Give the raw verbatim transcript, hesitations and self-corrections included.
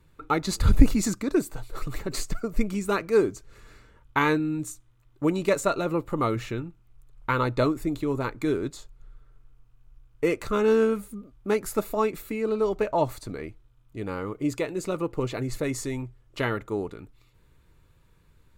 I just don't think he's as good as them. Like, I just don't think he's that good. And when you get to that level of promotion, and I don't think you're that good, it kind of makes the fight feel a little bit off to me. You know, he's getting this level of push, and he's facing Jared Gordon.